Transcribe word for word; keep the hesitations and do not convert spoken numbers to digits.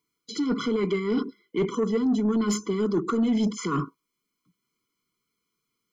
après la guerre et proviennent du monastère de Konevitsa.